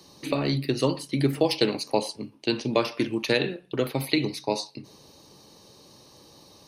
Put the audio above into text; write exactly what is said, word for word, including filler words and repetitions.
Etwaige sonstige Vorstellungskosten sind zum Beispiel Hotel- oder Verpflegungskosten.